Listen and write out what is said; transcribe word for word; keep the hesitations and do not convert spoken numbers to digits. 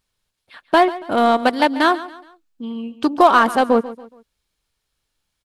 पर अ, मतलब ना हम्म, तुमको आशा बहुत